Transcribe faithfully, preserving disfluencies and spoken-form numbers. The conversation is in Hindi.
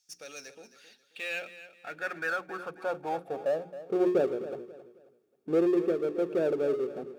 पहले देखो कि अगर मेरा कोई सच्चा दोस्त होता है तो वो क्या करता, मेरे लिए क्या करता, क्या एडवाइस देता।